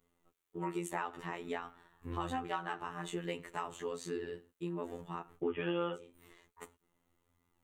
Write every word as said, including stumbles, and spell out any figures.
working style 不太一样，好像比较难把它去 link 到说是英文文化。我觉得